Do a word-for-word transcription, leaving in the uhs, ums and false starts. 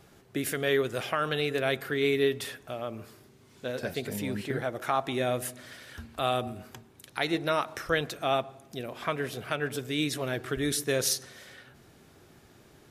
be familiar with the harmony that I created, um, that I think a few here have a copy of. Um, I did not print up, you know, hundreds and hundreds of these when I produced this.